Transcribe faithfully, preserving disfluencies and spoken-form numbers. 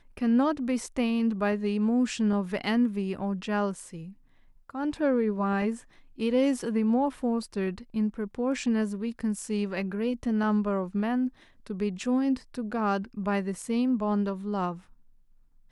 cannot be stained by the emotion of envy or jealousy. Contrariwise, it is the more fostered in proportion as we conceive a greater number of men to be joined to God by the same bond of love.